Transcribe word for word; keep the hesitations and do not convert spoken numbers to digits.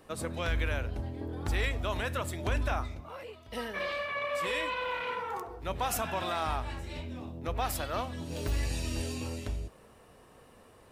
No se puede creer. ¿Sí? ¿Dos metros cincuenta? ¿Sí? No pasa por la... No pasa, ¿no?